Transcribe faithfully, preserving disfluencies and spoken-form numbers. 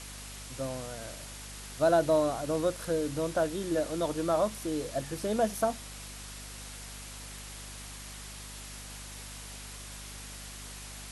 dans euh, voilà dans, dans votre dans ta ville au nord du Maroc, c'est Al Hoceima, c'est ça?